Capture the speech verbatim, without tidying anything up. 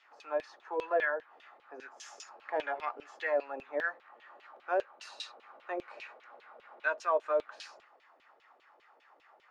It's a nice cool air, because it's kind of hot and stale in here. But I think that's all, folks.